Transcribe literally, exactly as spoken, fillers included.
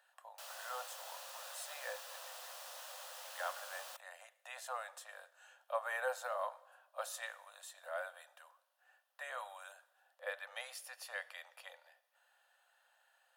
på en køretur, kunne se alt det nye. De gamle mænd bliver helt desorienteret og vender sig om og ser ud af sit eget vindue. Derude er det meste til at genkende.